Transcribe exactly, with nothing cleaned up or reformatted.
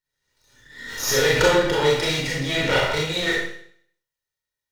Ces récoltes ont été étudiées par Émile